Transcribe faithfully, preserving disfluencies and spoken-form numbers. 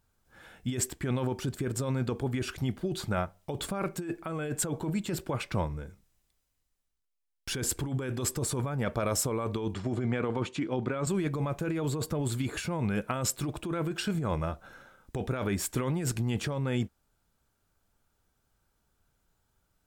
Jest pionowo przytwierdzony do powierzchni płótna, otwarty, ale całkowicie spłaszczony. Przez próbę dostosowania parasola do dwuwymiarowości obrazu jego materiał został zwichrzony, a struktura wykrzywiona. Po prawej stronie zgniecionej